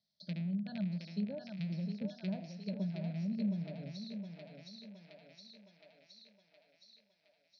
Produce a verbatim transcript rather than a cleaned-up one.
Experimenten amb missives, diversos plats i acompanyaments embargadors.